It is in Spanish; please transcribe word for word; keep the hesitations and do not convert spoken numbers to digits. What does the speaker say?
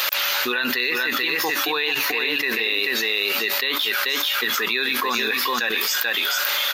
Durante ese Durante tiempo ese fue el gerente de, de, de, de, Tech, de Tech, el periódico, el periódico universitario. universitario.